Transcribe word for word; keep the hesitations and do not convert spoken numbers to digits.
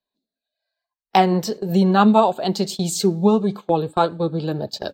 And the number of entities who will be qualified will be limited.